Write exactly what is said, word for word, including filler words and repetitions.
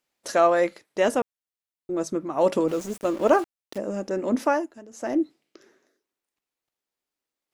Traurig. Der ist aber irgendwas mit dem Auto, das ist dann, oder? Der hatte einen Unfall, kann das sein?